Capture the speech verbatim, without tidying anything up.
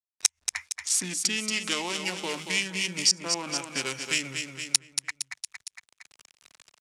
Sitini gawanywa kwa mbili ni sawa na thelathini.